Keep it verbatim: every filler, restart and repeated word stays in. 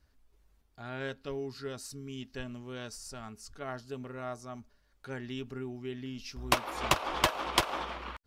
А это уже Смит энд Вессон. С каждым разом калибры увеличиваются.